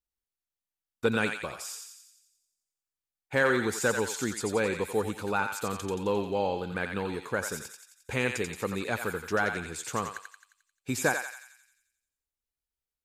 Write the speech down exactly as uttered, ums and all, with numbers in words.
The night bus. Harry was several streets away before he collapsed onto a low wall in Magnolia Crescent, panting from the effort of dragging his trunk. He sat...